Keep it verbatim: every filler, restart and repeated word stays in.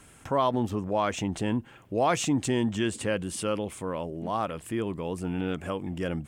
problems with Washington. Washington just had to settle for a lot of field goals and ended up helping get them